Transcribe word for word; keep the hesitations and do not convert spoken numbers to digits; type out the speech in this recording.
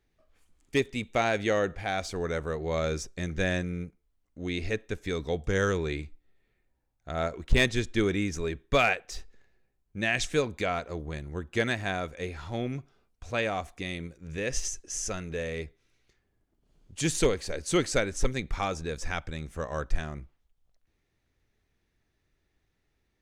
fifty-five yard pass or whatever it was, and then we hit the field goal barely. Uh, we can't just do it easily, but Nashville got a win. We're going to have a home playoff game this Sunday. Just so excited. So excited. Something positive is happening for our town.